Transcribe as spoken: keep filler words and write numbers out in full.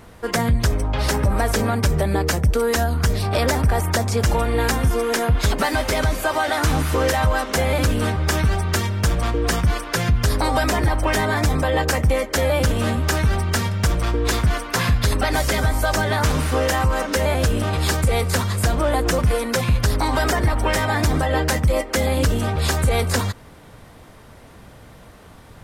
Mazinondita na katuyo ela kastati kona zuro bano te bansobola mfula wa pay mbamba nakula banyambala katete bano te bansobola mfula wa pay teto sabula tugende mbamba nakula banyambala katete teto